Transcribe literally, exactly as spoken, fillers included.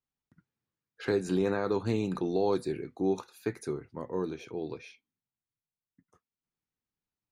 Shreid Leonardo féin go láidir i gcumhacht a phictiúir mar uirlis eolais.